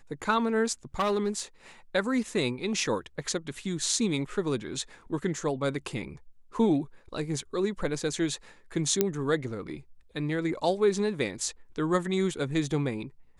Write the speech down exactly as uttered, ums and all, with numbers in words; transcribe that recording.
the commoners, the parliaments, everything, in short, except a few seeming privileges, were controlled by the king, who, like his early predecessors, consumed regularly, and nearly always in advance, the revenues of his domain,